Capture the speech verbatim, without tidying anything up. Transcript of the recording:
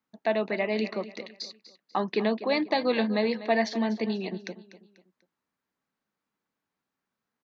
para operar helicópteros, aunque no cuenta con los medios para su mantenimiento.